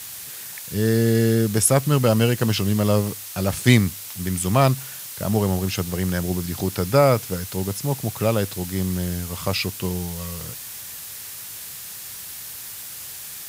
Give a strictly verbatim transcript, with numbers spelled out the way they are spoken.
בסאטמר באמריקה משלמים עליו אלפים במזומן, כאמור הם אומרים שהדברים נאמרו בבדיחות הדעת, והאתרוג עצמו, כמו כלל האתרוגים, רכש אותו